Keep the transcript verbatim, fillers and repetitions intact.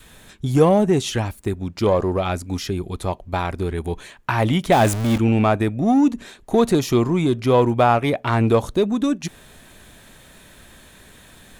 یادش رفته بود جارو رو از گوشه اتاق برداره و علی که از بیرون اومده بود کتش رو روی جارو برقی انداخته بود و ج...